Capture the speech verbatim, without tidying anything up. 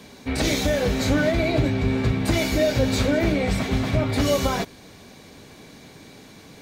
Deep in a dream, deep in the trees, come to a mind.